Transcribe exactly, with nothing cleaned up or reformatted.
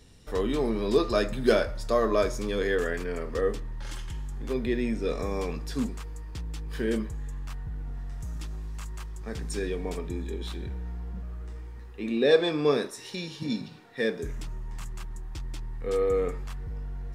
Bro, you don't even look like you got Starlocks in your hair right now, bro. You gonna get these uh, um two. Feel me? I can tell your mama did your shit. eleven months, hee hee, Heather. Uh.